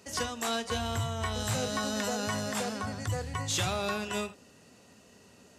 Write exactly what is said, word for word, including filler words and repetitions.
समाजा शान